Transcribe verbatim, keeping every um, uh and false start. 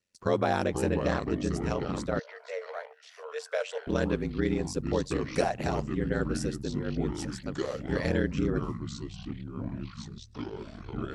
probiotics, probiotics and adaptogens to help you start your day right. This special blend of ingredients supports your gut health, your nervous system, your immune system, your energy, your